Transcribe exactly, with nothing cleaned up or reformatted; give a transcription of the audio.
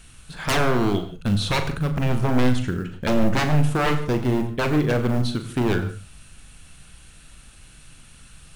howled and sought the company of the masters, and when driven forth they gave every evidence of fear.